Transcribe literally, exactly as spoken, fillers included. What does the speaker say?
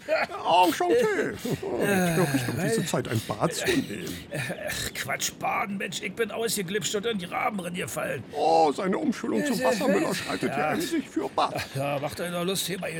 Enchanté. Ich habe Lust, um diese Zeit ein Bad zu nehmen. Ach, Quatsch, baden, Mensch. Ich bin ausgeglitscht und in die Raben reingefallen. Oh, seine Umschulung zum Wassermüller schreitet ja an sich für Bad. Ja, macht einer Lust, hier mal